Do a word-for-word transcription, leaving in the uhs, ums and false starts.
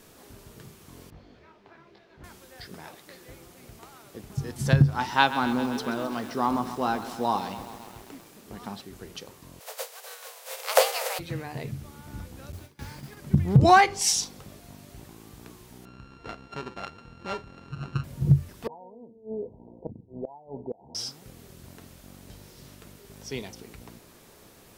Dramatic. It, it says, I have my moments when I let my drama flag fly. My comments be pretty chill. Dramatic. What? Nope. Wild guess. See you next week.